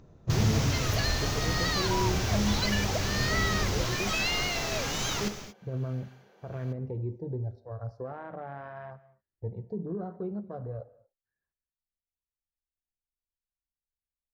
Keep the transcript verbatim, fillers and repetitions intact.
Memang pernah main kayak gitu, dengar suara-suara. Dan itu dulu aku ingat pada